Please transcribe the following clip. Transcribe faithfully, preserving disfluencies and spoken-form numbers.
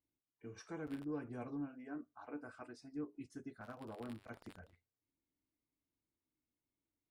Euskara Bildua jardunaldian arreta jarri zaio hitzetik harago dagoen praktikari.